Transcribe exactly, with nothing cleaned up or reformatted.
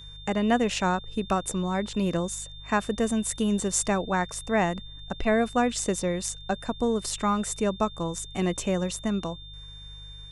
At another shop, he bought some large needles, half a dozen skeins of stout waxed thread, a pair of large scissors, a couple of strong steel buckles, and a tailor's thimble.